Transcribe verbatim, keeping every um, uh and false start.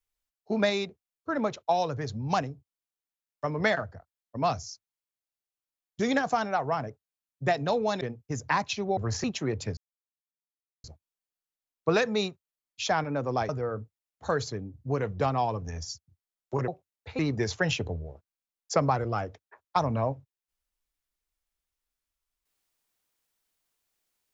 who made pretty much all of his money from America, from us. Do you not find it ironic that no one in his actual patriotism? But let me shine another light. Other person would have done all of this, would have paid this friendship award. Somebody like, I don't know,